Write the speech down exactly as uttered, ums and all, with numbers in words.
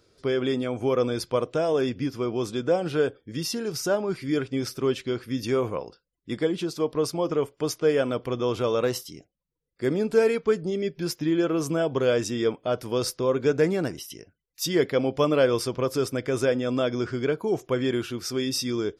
С появлением Ворона из портала и битвой возле данжа висели в самых верхних строчках Video World, и количество просмотров постоянно продолжало расти. Комментарии под ними пестрили разнообразием от восторга до ненависти. Те, кому понравился процесс наказания наглых игроков, поверивших в свои силы,